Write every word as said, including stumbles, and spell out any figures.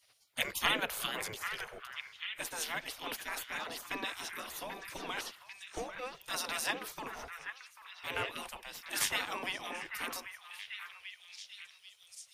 Im Kern wird wahnsinnig viel gehupt. Das ist wirklich unfassbar und ich finde es auch so komisch. Hupen, also der Sinn von Hupen, wenn du im Auto bist, ist ja irgendwie um...